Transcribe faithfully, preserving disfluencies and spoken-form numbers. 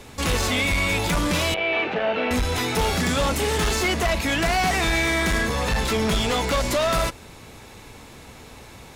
君のこと